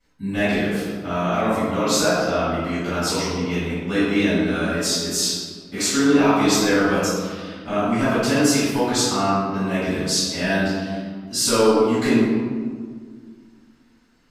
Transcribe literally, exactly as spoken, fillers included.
Negative. Uh, I don't know if you've noticed that. Uh, maybe you've been on social media lately, and uh, it's it's extremely obvious there. But uh, we have a tendency to focus on the negatives, and so you can